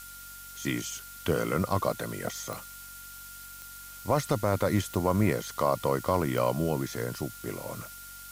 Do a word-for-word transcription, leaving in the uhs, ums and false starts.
siis Töölön akatemiassa. Vastapäätä istuva mies kaatoi kaljaa muoviseen suppiloon.